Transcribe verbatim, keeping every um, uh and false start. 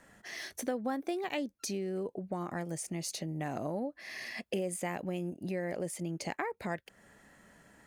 So the one thing I do want our listeners to know is that when you're listening to our podcast,